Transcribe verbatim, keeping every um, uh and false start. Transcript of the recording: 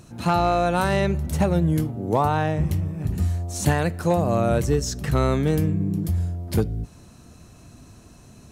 But I am telling you why Santa Claus is coming to